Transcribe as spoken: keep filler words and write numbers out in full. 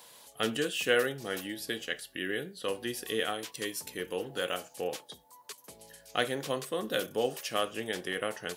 I'm just sharing my usage experience of this A I case cable that I've bought. I can confirm that both charging and data transfer